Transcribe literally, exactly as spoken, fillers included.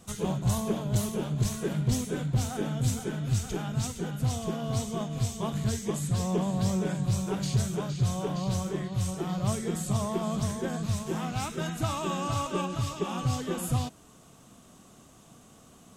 بوده پس کرم تاقا ما خیلی ساله نقش نداریم برای ساخته کرم تاقا برای ساخته